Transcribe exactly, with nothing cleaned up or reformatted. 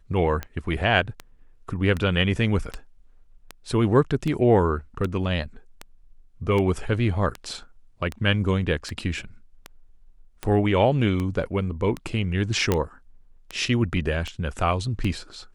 nor, if we had, could we have done anything with it. So we worked at the oar toward the land, though with heavy hearts, like men going to execution. For we all knew that when the boat came near the shore, she would be dashed in a thousand pieces.